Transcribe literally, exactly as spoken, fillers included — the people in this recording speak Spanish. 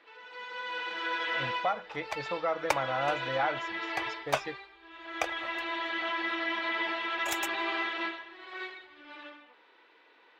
El parque es hogar de manadas de alces, especie